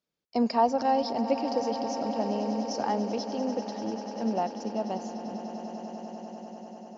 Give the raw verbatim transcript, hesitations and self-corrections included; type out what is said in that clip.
Im Kaiserreich entwickelte sich das Unternehmen zu einem wichtigen Betrieb im Leipziger Westen.